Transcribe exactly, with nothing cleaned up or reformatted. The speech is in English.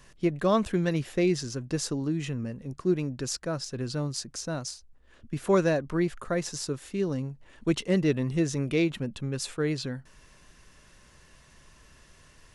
He had gone through many phases of disillusionment, including disgust at his own success, before that brief crisis of feeling which ended in his engagement to Miss Fraser.